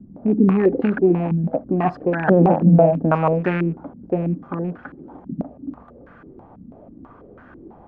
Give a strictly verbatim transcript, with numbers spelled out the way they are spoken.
You can hear it tinkling on the glass glass in the game, game part.